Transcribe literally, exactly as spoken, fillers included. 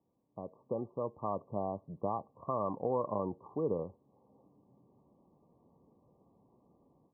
at stem cell podcast dot com or on Twitter